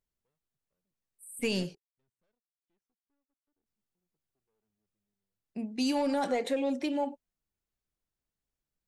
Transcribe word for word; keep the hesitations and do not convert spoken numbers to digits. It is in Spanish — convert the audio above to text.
Sí, vi uno, de hecho el último,